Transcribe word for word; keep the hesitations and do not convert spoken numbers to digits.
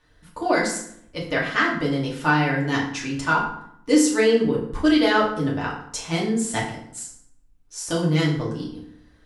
Of course, if there had been any fire in that treetop, this rain would put it out in about ten seconds. So Nan believed.